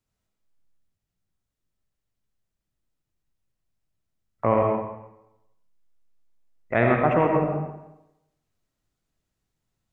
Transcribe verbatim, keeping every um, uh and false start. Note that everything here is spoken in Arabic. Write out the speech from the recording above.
اه، يعني ما ينفعش برضه.